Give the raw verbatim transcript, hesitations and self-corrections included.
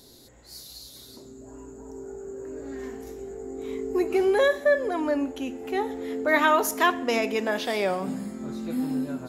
Maganahan naman kika. Per house cat ba yun na siya yo? House cat mo niya ka.